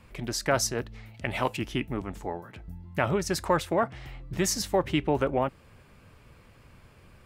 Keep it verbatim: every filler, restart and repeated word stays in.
can discuss it and help you keep moving forward. Now, who is this course for? This is for people that want